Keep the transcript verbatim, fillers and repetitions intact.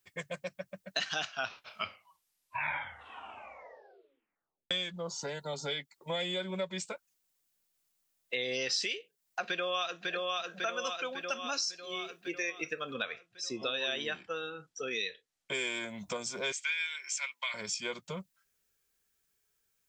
Eh, no sé, no sé. ¿No hay alguna pista? Eh, sí. Ah, pero, pero, pero dame dos preguntas pero, más pero, y, pero, y, te, y te mando una vez. Si sí, todavía ahí hasta estoy bien. Eh, entonces, este es salvaje, ¿cierto?